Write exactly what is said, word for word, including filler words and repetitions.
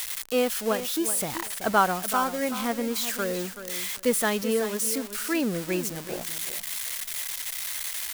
If what he said about our Father in heaven is true, this idea was supremely reasonable.